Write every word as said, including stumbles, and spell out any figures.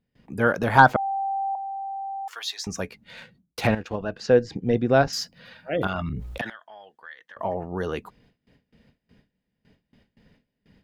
They're they're half first season's like ten or twelve episodes, maybe less. Right. Um, and they're all great. They're all really cool.